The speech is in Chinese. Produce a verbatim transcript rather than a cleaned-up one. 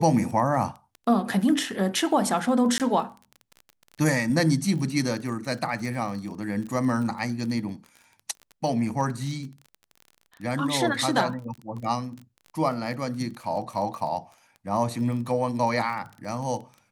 爆米花啊？嗯，肯定吃，呃吃过，小时候都吃过。对，那你记不记得，就是在大街上，有的人专门拿一个那种爆米花机，然啊，是的，后他是的，在那个火上转来转去烤烤烤，然后形成高温高压，然后